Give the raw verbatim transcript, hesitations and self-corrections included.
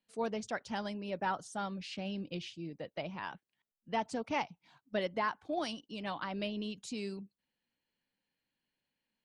before they start telling me about some shame issue that they have. That's okay. But at that point, you know, I may need to